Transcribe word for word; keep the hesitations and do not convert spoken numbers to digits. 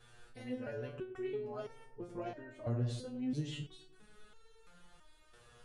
and as I lived a dream life with writers, artists, and musicians.